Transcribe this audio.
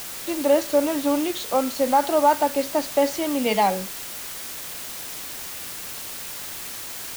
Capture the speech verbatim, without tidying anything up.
Aquests indrets són els únics on se n'ha trobat aquesta espècie mineral.